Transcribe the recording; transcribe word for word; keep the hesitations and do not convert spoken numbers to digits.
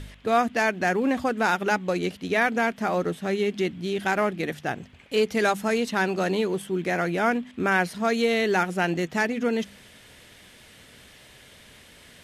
گاه در درون خود و اغلب با یکدیگر در تعارضهای جدی قرار گرفتند. ائتلاف‌های چندگانه اصولگرایان مرزهای لغزنده تری رو نشون